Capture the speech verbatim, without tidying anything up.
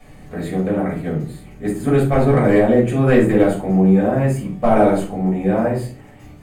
Presión de las regiones. Este es un espacio radial hecho desde las comunidades y para las comunidades